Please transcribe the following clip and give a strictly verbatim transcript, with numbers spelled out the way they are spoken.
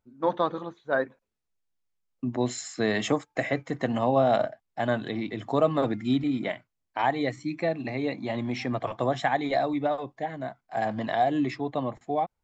النقطة هتخلص في ساعتها. بص، شفت حتة ان هو انا ال- الكرة ما بتجيلي يعني عالية سيكا، اللي هي يعني مش ما تعتبرش عالية قوي بقى وبتاع، انا آه، من اقل شوطة مرفوعة